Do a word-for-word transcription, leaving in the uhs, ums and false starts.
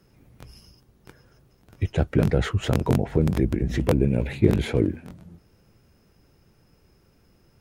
Estas plantas usan como fuente principal de energía el sol.